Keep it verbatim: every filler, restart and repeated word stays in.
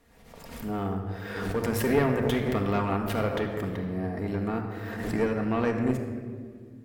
ஒருத்தன் சரியாக வந்து ட்ரீட் பண்ணல, அவனை அன்ஃபேராக ட்ரீட் பண்ணுறீங்க, இல்லைன்னா இதை நம்மளால் எதுவுமே